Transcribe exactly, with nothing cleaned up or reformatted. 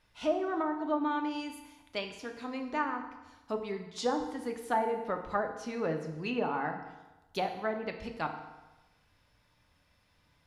Hey, Remarkable Mommies! Thanks for coming back. Hope you're just as excited for part two as we are. Get ready to pick up